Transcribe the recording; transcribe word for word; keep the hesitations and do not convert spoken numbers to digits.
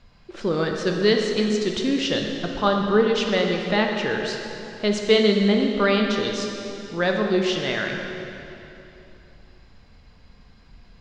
Influence of this institution upon British manufactures has been in many branches revolutionary.